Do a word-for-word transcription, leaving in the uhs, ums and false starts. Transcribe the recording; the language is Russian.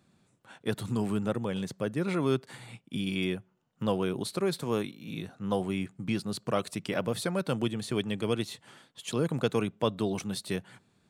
эту новую нормальность поддерживают, и новые устройства, и новые бизнес-практики. Обо всем этом будем сегодня говорить с человеком, который по должности